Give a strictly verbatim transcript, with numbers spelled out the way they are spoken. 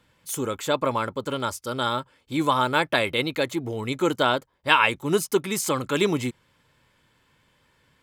सुरक्षा प्रमाणपत्र नासतना हीं वाहनां टायटॅनिकाची भोंवडी करतात हें आयकूनच तकली सणकली म्हजी.